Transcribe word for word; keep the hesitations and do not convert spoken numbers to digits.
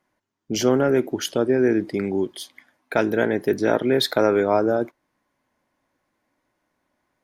Zona de custòdia de detinguts: caldrà netejar-les cada vegada